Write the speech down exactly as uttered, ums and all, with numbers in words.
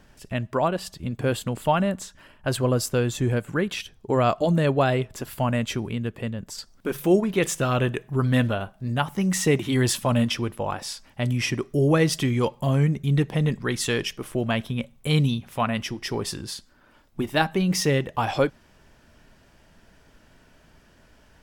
and brightest in personal finance, as well as those who have reached or are on their way to financial independence. Before we get started, remember, nothing said here is financial advice, and you should always do your own independent research before making any financial choices. With that being said, I hope